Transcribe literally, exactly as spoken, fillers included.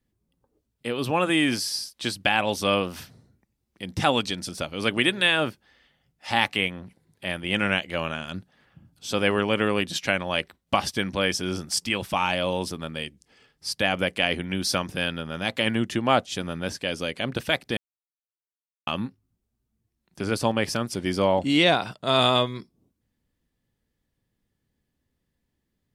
it was one of these just battles of intelligence and stuff. It was like we didn't have hacking and the internet going on, so they were literally just trying to like bust in places and steal files, and then they stab that guy who knew something, and then that guy knew too much, and then this guy's like, I'm defecting. Um, does this all make sense? Are these all? Yeah. Um,